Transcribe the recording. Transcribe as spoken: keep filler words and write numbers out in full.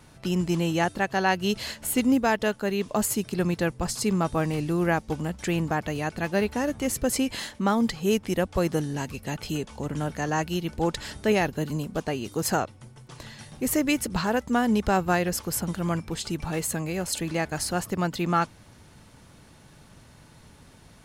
तीन दिने यात्राका लागि सिडनीबाट करिब अस्सी किलोमिटर पश्चिममा पर्ने लुरा पुग्न ट्रेनबाट यात्रा गरेका र त्यसपछि माउन्ट हेतिर पैदल लागेका थिए। कोरोनरका लागि रिपोर्ट तयार गरिने बताइएको छ। यसैबीच भारतमा निपा भाइरसको संक्रमण पुष्टि भएसँगै अस्ट्रेलियाका स्वास्थ्य मन्त्री मार्क